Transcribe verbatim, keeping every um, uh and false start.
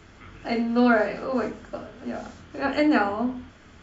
I know right oh my God yeah yeah end liao hor